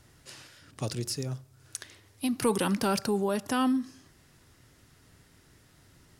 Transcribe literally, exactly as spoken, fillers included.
Patricia? Én programtartó voltam.